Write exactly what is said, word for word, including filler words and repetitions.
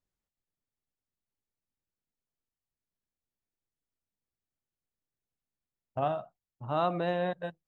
हाँ हाँ, मैं